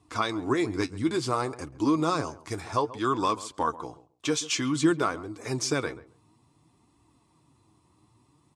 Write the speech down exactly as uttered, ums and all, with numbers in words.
Kind ring that you design at Blue Nile can help your love sparkle. Just choose your diamond and setting.